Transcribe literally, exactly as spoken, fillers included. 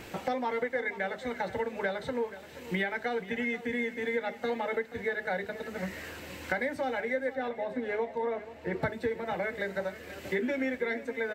రక్తాలు మరబెట్టే రెండు ఎలక్షన్లు కష్టపడి మూడు ఎలక్షన్లు మీ వెనకాల తిరిగి తిరిగి తిరిగి రక్తాలు మరబెట్టి తిరిగారే కార్యకర్తలు కనీసం వాళ్ళు అడిగేది వాళ్ళ కోసం ఏ ఒక్క పని చేయమని అడగట్లేదు కదా. ఎందుకు మీరు గ్రహించట్లేదు?